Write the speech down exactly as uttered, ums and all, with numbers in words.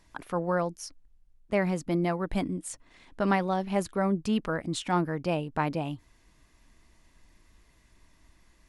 not for worlds. There has been no repentance, but my love has grown deeper and stronger day by day.